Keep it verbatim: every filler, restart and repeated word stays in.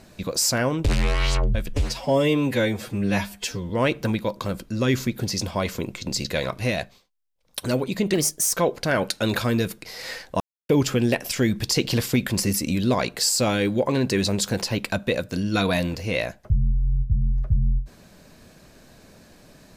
You've got sound over time going from left to right. Then we've got kind of low frequencies and high frequencies going up here. Now what you can do is sculpt out and kind of like filter and let through particular frequencies that you like. So what I'm going to do is I'm just going to take a bit of the low end here.